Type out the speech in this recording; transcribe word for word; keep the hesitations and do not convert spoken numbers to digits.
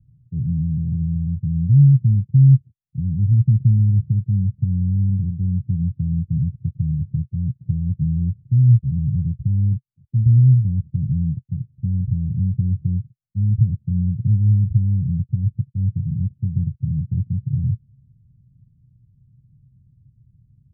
But, you know, the weather's balancing and doing from the team. Uh, there's nothing too notice shaking this time around. We're giving Season seven some extra time to shake out. Horizon really strong, but not overpowered. The belows buffs are aimed at small power increases. Rampart still needs overall power, and the caustic buff is an extra bit of compensation for loss.